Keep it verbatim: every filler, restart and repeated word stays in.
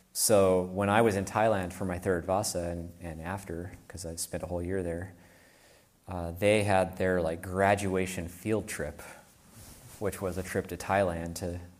So when I was in Thailand for my third Vasa and, and after, because I spent a whole year there, uh, they had their like graduation field trip, which was a trip to Thailand to